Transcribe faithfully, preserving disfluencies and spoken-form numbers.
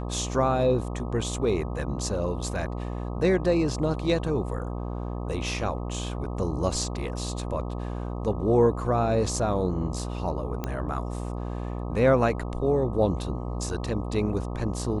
strive to persuade themselves that their day is not yet over. They shout with the lustiest, but the war cry sounds hollow in their mouth. They are like poor wantons attempting with pencil